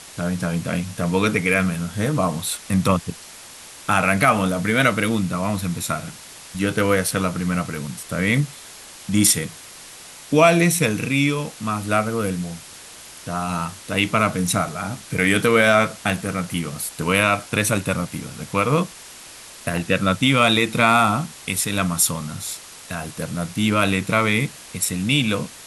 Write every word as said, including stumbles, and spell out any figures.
Está bien, está bien, está bien. Tampoco te creas menos, ¿eh? Vamos. Entonces, arrancamos. La primera pregunta, vamos a empezar. Yo te voy a hacer la primera pregunta, ¿está bien? Dice, ¿cuál es el río más largo del mundo? Está, está ahí para pensarla, ¿eh? Pero yo te voy a dar alternativas. Te voy a dar tres alternativas, ¿de acuerdo? La alternativa letra A es el Amazonas. La alternativa letra B es el Nilo.